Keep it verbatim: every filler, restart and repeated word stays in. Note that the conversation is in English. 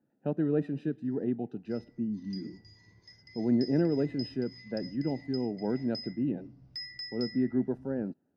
Healthy relationships, you were able to just be you. But when you're in a relationship that you don't feel worthy enough to be in, whether it be a group of friends,